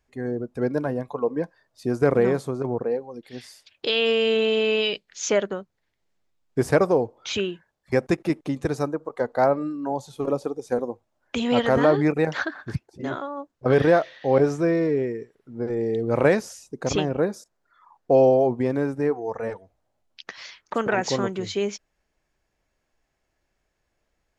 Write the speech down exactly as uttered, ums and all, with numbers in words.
que te venden allá en Colombia? Si es de No. res o es de borrego, ¿de qué es? Eh, cerdo. De cerdo. Sí. Fíjate que qué interesante porque acá no se suele hacer de cerdo. ¿De Acá la verdad? birria, sí, No. la birria o es de, de res, de carne de Sí, res, o bien es de borrego. con Son con lo razón, yo que... sí.